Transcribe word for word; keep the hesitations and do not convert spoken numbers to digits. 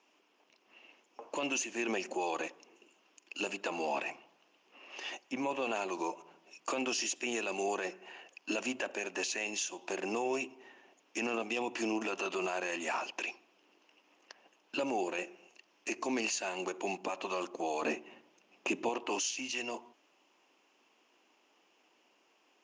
Quando si ferma il cuore, la vita muore. In modo analogo, quando si spegne l'amore, la vita perde senso per noi e non abbiamo più nulla da donare agli altri. L'amore è come il sangue pompato dal cuore che porta ossigeno